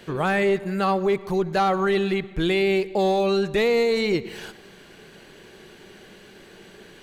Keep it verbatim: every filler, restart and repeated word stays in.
Right now we coulda really play all day.